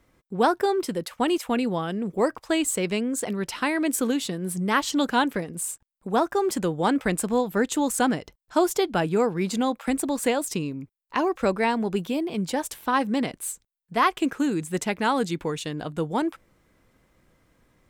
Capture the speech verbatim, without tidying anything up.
Welcome to the twenty twenty-one Workplace Savings and Retirement Solutions National Conference. Welcome to the One Principal Virtual Summit, hosted by your regional principal sales team. Our program will begin in just five minutes. That concludes the technology portion of the One